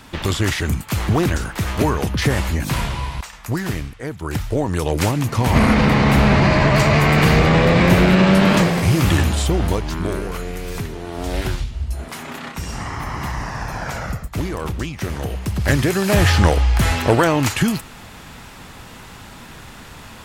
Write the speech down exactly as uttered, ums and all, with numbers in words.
Position, winner, world champion. We're in every Formula One car. And in so much more. We are regional and international. Around two